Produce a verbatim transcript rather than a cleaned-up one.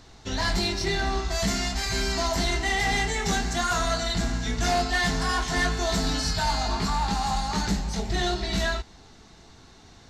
I need you more than anyone, darling. You know that I have from the start. So build me up.